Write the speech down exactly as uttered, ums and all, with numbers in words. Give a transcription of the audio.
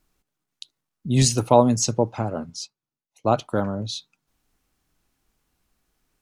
Use the following simple patterns: flat grammars